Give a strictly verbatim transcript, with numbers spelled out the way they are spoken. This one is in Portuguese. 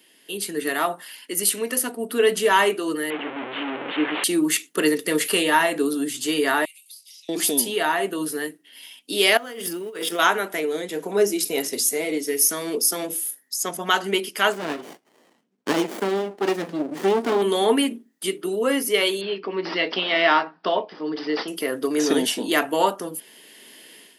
no geral, existe muito essa cultura de idol, né? De, de, de, os, por exemplo, tem os K-idols, os J-idols, os T-idols, né? E elas duas, lá na Tailândia, como existem essas séries, são, são, são formados meio que casais. Aí são, por exemplo, juntam o nome de duas e aí, como dizer, quem é a top, vamos dizer assim, que é a dominante, sim, sim. e a bottom,